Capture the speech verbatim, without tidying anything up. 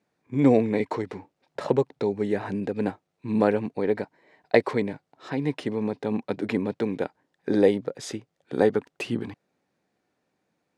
ꯅꯣꯡꯅ ꯑꯩꯈꯣꯏꯕꯨ ꯊꯕꯛ ꯇꯧꯕ ꯌꯥꯍꯟꯗꯕꯅ ꯃꯔꯝ ꯑꯣꯏꯔꯒ ꯑꯩꯈꯣꯏꯅ ꯍꯥꯏꯅꯈꯤꯕ ꯃꯇꯝ ꯑꯗꯨꯒꯤ ꯃꯇꯨꯡꯗ ꯂꯩꯕ ꯑꯁꯤ ꯂꯥꯏꯕꯛ ꯊꯤꯕꯅꯤ꯫